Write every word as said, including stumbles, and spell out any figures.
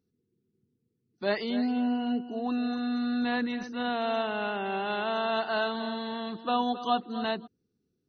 فإن كن نساء فوق اثنتين